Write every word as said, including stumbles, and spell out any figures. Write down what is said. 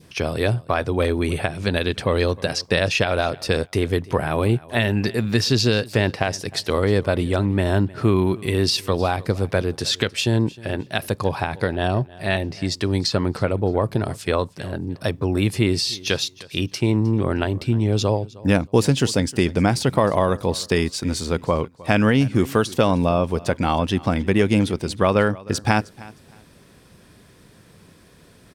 Australia. By the way, we have an editorial desk there. Shout out to David Browie. And this is a fantastic story about a young man who is, for lack of a better description, an ethical hacker now. And he's doing some incredible work in our field. And I believe he's just eighteen or nineteen years old. Yeah. Well, it's interesting, Steve. The MasterCard article states, and this is a quote, Henry, who first fell in love with technology playing video games with his brother, his path